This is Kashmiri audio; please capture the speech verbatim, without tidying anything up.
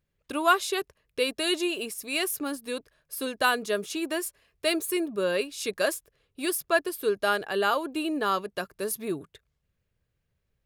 ترواہ شیتھ تیتأجی عیسوی یس منٛز دِیُت سلطان جمشیدس تٔمۍ سٕنٛدۍ بٲے شکست یُس پتہٕ سلطان علاؤالدین ناوٕ تختس بیوٗٹھ۔